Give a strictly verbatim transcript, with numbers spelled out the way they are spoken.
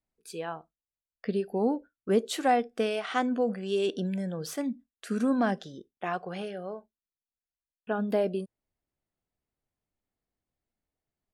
지요. 그리고 외출할 때 한복 위에 입는 옷은 두루마기라고 해요. 그런데 민